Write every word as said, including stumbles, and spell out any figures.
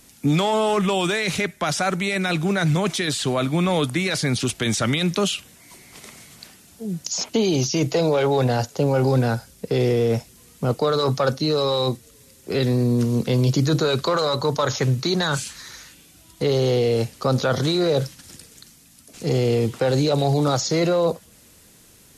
no lo deje pasar bien algunas noches o algunos días en sus pensamientos? Sí, sí, tengo algunas, tengo algunas. Eh, me acuerdo un partido en el Instituto de Córdoba, Copa Argentina, eh, contra River. Eh, perdíamos uno a cero